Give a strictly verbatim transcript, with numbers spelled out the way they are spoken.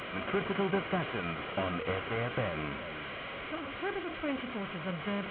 The critical discussions on S A F M. October the twenty-fourth is observed